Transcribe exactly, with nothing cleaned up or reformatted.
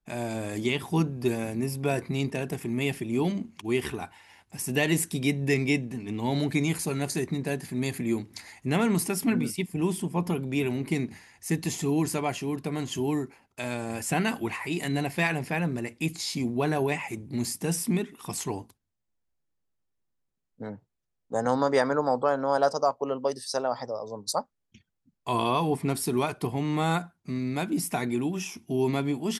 آه، ياخد آه، نسبة اتنين تلاتة في المية في اليوم ويخلع. بس ده ريسكي جدا جدا، لان هو ممكن يخسر نفس ال اتنين تلاتة في المية في المية في اليوم. انما المستثمر مم. بيسيب فلوسه فترة كبيرة، ممكن ست شهور، سبع شهور، تمن شهور، آه سنة. والحقيقة ان انا فعلا فعلا ما لقيتش ولا واحد مستثمر خسران. مم. لان هما بيعملوا موضوع ان هو لا تضع كل البيض في سله واحده، اظن صح. اه، وفي نفس الوقت هم ما بيستعجلوش وما بيبقوش